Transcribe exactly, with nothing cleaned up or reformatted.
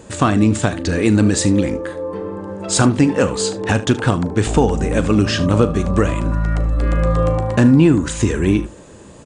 defining factor in the missing link. Something else had to come before the evolution of a big brain. A new theory